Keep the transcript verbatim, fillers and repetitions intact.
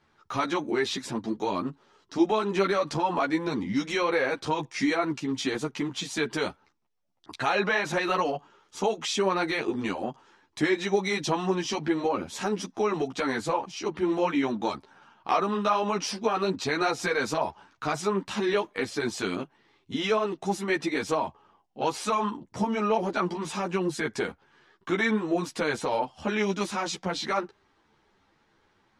가족 외식 상품권, 두 번 절여 더 맛있는 육 개월에 더 귀한 김치에서 김치 세트, 갈배 사이다로 속 시원하게 음료, 돼지고기 전문 쇼핑몰 산수골 목장에서 쇼핑몰 이용권, 아름다움을 추구하는 제나셀에서 가슴 탄력 에센스, 이연 코스메틱에서 어썸 포뮬러 화장품 사 종 세트, 그린 몬스터에서 헐리우드 사십팔 시간